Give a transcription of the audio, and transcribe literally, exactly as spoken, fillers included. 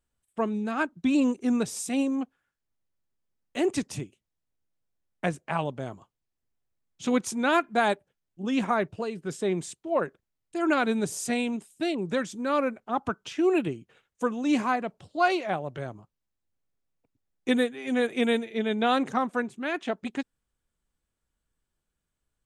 from not being in the same entity as Alabama. So it's not that Lehigh plays the same sport. They're not in the same thing. There's not an opportunity for Lehigh to play Alabama in a, in a, in a, in a non-conference matchup because